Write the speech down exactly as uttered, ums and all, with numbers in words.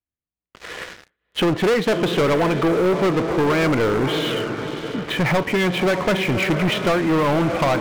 So in today's episode, I want to go over the parameters to help you answer that question. Should you start your own podcast?